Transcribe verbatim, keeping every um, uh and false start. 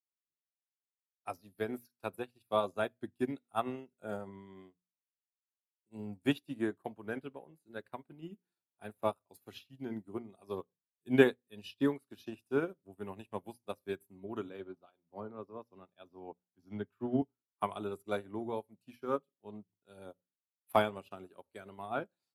Also, die Events tatsächlich war seit Beginn an, ähm 'n wichtige Komponente bei uns in der Company, einfach aus verschiedenen Gründen. Also, in der Entstehungsgeschichte, wo wir noch nicht mal wussten, dass wir jetzt 'n Modelabel sein wollen oder so was, sondern eher so, wir sind 'ne Crew, haben alle das gleiche Logo auf'm T-Shirt und, äh, feiern wahrscheinlich auch gerne mal.